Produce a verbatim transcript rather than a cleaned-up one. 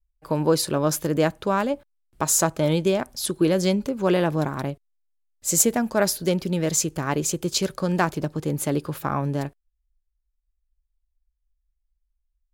con voi sulla vostra idea attuale, passate a un'idea su cui la gente vuole lavorare. Se siete ancora studenti universitari, siete circondati da potenziali co-founder.